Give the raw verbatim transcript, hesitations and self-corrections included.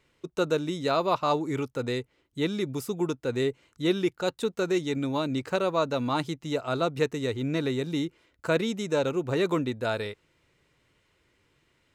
ಹುತ್ತದಲ್ಲಿ ಯಾವ ಹಾವು ಇರುತ್ತದೆ, ಎಲ್ಲಿ ಬುಸುಗುಡುತ್ತದೆ, ಎಲ್ಲಿ ಕಚ್ಚುತ್ತದೆ ಎನ್ನುವ ನಿಖರವಾದ ಮಾಹಿತಿಯ ಅಲಭ್ಯತೆಯ ಹಿನ್ನೆಲೆಯಲ್ಲಿ ಖರೀದಿದಾರರು ಭಯಗೊಂಡಿದ್ದಾರೆ.